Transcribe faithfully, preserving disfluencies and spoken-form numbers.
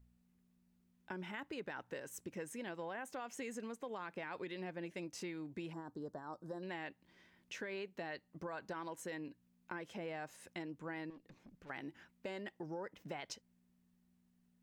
I'm happy about this because, you know, the last offseason was the lockout. We didn't have anything to be happy about. Then that trade that brought Donaldson, I K F, and Bren, Bren, Ben Rortvedt